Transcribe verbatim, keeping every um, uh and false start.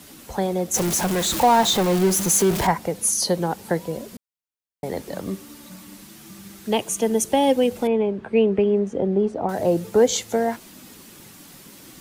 planted some summer squash, and we used the seed packets to not forget planted them. Next in this bed we planted green beans, and these are a bush variety.